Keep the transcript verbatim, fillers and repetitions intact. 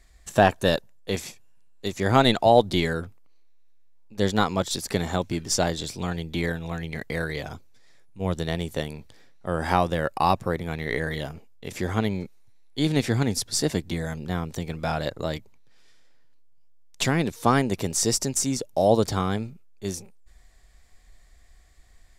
the fact that if if you're hunting all deer, there's not much that's going to help you besides just learning deer and learning your area more than anything, or how they're operating on your area. If you're hunting, even if you're hunting specific deer, I'm, now I'm thinking about it, like trying to find the consistencies all the time is